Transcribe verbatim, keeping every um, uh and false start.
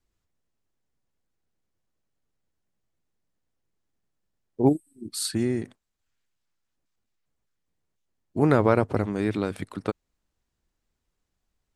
Uh, sí, una vara para medir la dificultad.